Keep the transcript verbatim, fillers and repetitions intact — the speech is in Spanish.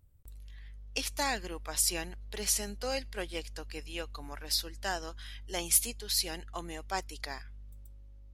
Esta agrupación presentó el proyecto que dio como resultado la Institución Homeopática.